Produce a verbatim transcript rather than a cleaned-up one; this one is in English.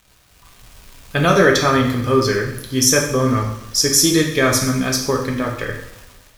Another Italian composer, Giuseppe Bonno, succeeded Gassmann as court conductor.